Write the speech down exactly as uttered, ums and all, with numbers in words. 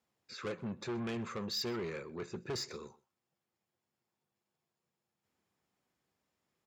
Threatened two men from Syria with a pistol.